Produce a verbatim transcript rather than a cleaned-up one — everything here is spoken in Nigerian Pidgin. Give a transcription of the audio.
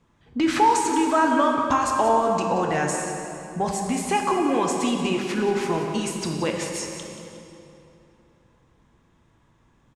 The first river long pass all the others, but the second one still dey flow from east to west.